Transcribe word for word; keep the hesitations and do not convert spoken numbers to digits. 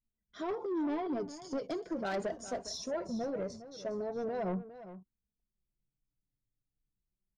How they managed to improvise at such short notice shall never know.